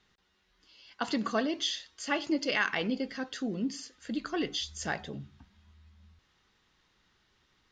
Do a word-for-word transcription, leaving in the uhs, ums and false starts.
Auf dem College zeichnete er einige Cartoons für die College-Zeitung.